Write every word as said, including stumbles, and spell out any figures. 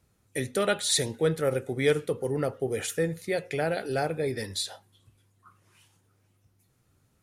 El tórax se encuentra recubierto por una pubescencia clara, larga y densa.